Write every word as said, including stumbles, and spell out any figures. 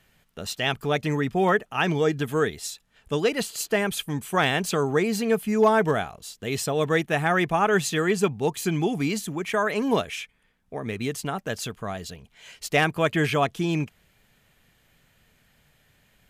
The Stamp Collecting Report, I'm Lloyd DeVries. The latest stamps from France are raising a few eyebrows. They celebrate the Harry Potter series of books and movies, which are English. Or maybe it's not that surprising. Stamp collector Joachim